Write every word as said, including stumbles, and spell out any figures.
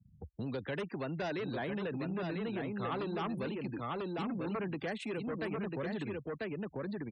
உங்க கடைக்கு வந்தாலே லைன்ல நின்னாலே என் காலெல்லாம் வலிக்குது. காலெல்லாம் ஒன்னு ரெண்டு கேஷியரை போட்டா என்ன குறைஞ்சிடுவீங்க போட்டா என்ன குறைஞ்சிடுவீங்க